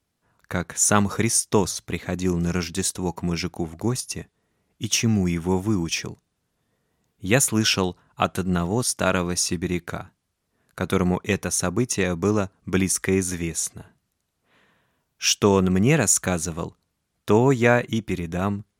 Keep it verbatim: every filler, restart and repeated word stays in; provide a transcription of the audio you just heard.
как сам Христос приходил на Рождество к мужику в гости и чему его выучил, я слышал от одного старого сибиряка, которому это событие было близко известно. Что он мне рассказывал, то я и передам